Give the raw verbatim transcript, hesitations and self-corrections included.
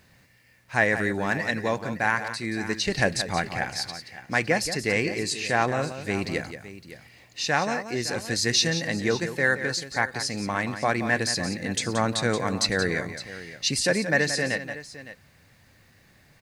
Hi, everyone, and welcome back to the Chitheads podcast. My guest today is Shala Vaidya. Shala is a physician and yoga therapist practicing mind-body medicine in Toronto, Ontario. She studied medicine at